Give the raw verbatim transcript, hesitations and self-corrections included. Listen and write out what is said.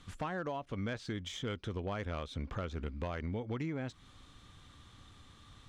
fired off a message uh, to the White House and President Biden. What, what do you ask?